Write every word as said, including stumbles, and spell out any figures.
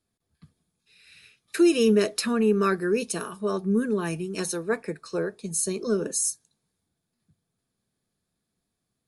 Tweedy met Tony Margherita while moonlighting as a record clerk in Saint Louis.